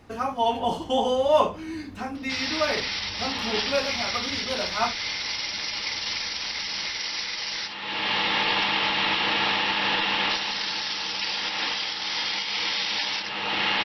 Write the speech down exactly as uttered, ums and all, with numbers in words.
ครับผมโอ้โหทั้งดีด้วยทั้งถูกด้วยและแถมประหยัดด้วยเหรอครับ